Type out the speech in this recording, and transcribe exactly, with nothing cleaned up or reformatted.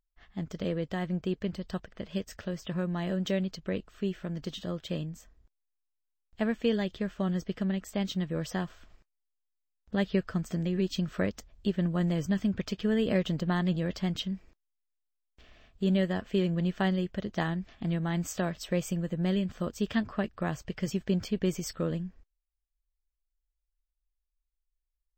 And today we're diving deep into a topic that hits close to home, my own journey to break free from the digital chains. Ever feel like your phone has become an extension of yourself? Like you're constantly reaching for it, even when there's nothing particularly urgent demanding your attention? You know that feeling when you finally put it down and your mind starts racing with a million thoughts you can't quite grasp because you've been too busy scrolling.